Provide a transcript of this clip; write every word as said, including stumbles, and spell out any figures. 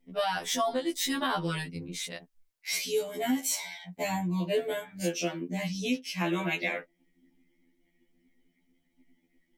و شامل چه مواردی میشه؟ خیانت در واقع مهداد جان در یک کلام اگر